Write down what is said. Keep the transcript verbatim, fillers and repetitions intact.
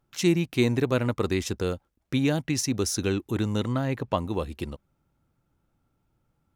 പുതുച്ചേരി കേന്ദ്രഭരണ പ്രദേശത്ത് പിആർടിസി ബസുകൾ ഒരു നിർണായക പങ്ക് വഹിക്കുന്നു.